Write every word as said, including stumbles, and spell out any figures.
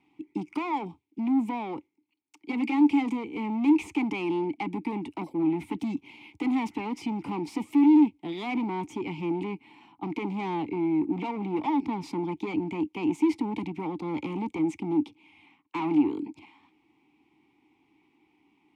i går, nu hvor jeg vil gerne kalde det, øh, minkskandalen er begyndt at rulle, fordi den her spørgetime kom selvfølgelig rigtig meget til at handle om den her øh, ulovlige ordre, som regeringen gav i sidste uge, da de beordrede alle danske mink aflivet.